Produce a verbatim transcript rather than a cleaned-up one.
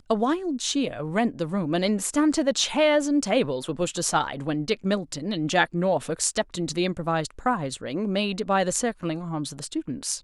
A wild cheer rent the room, and instanter the chairs and tables were pushed aside when Dick Milton and Jack Norfolk stepped into the improvised prize ring made by the circling arms of the students.